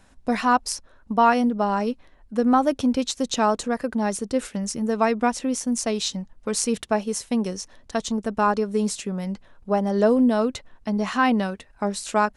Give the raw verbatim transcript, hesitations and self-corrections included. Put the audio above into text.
Perhaps, by and by, the mother can teach the child to recognize the difference in the vibratory sensation perceived by his fingers touching the body of the instrument when a low note and a high note are struck